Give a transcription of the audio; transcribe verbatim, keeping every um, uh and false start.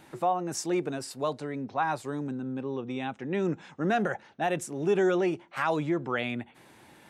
falling asleep in a sweltering classroom in the middle of the afternoon. Remember that it's literally how your brain